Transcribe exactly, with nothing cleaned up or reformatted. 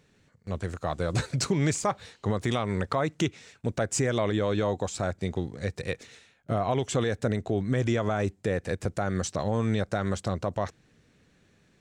notifikaatiota tunnissa, kun mä oon tilannut ne kaikki, mutta et siellä oli jo joukossa, että niinku, et, et, ä, aluksi oli, että niinku mediaväitteet, että tämmöistä on ja tämmöistä on tapahtunut.